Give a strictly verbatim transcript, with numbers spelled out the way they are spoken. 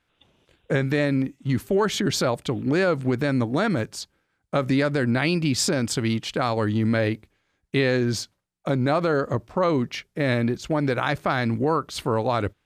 and then you force yourself to live within the limits of the other ninety cents of each dollar you make, is another approach, and it's one that I find works for a lot of